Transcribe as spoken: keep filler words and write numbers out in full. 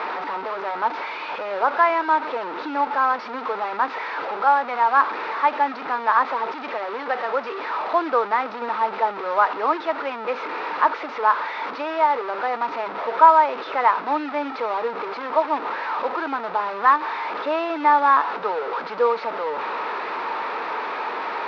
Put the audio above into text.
さんでございます。えー、和歌山県紀の川市にございます小川寺は拝観時間が朝はちじから夕方ごじ、本堂内陣の拝観料はよんひゃくえんです。アクセスは ジェイアール 和歌山線小川駅から門前町を歩いてじゅうごふん、お車の場合は京奈和道自動車道